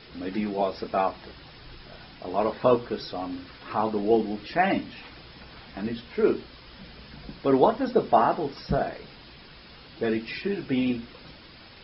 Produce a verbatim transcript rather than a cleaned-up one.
Maybe it was about a lot of focus on how the world will change. And it's true. But what does the Bible say? That it should be